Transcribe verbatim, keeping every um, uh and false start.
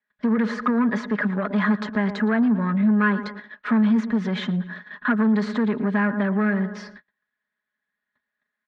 He would have scorned to speak of what they had to bear to anyone who might, from his position, have understood it without their words.